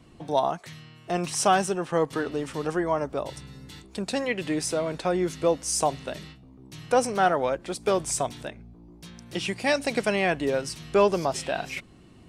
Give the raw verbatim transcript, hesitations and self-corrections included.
block and size it appropriately for whatever you want to build. Continue to do so until you've built something. Doesn't matter what, just build something. If you can't think of any ideas, build a mustache.